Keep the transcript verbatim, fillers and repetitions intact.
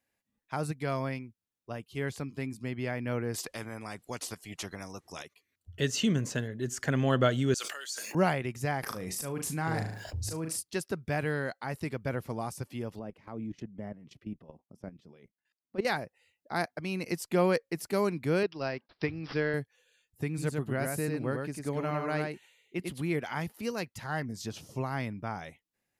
how's it going? Like, here are some things maybe I noticed, and then like, what's the future going to look like? It's human-centered. It's kind of more about you as a person. Right, exactly. So it's not, yeah. so it's just a better, I think a better philosophy of like how you should manage people, essentially. But yeah, I, I mean, it's go, it's going good. Like things are, things, things are progressing. Work, work is going, going all right. right. It's, it's weird. I feel like time is just flying by.